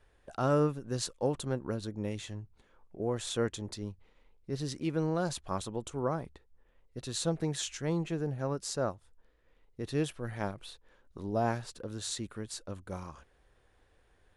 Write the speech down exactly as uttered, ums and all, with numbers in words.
Of this ultimate resignation or certainty, it is even less possible to write. It is something stranger than hell itself. It is perhaps the last of the secrets of God.